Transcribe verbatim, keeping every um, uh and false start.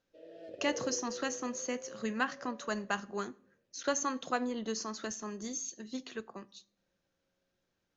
quatre cent soixante-sept rue Marc-Antoine Bargoin, soixante-trois mille deux cent soixante-dix Vic-le-Comte